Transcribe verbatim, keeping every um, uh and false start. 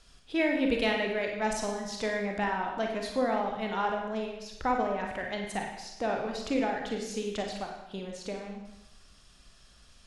Here he began a great rustle and stirring about, like a squirrel in autumn leaves, probably after insects, though it was too dark to see just what he was doing.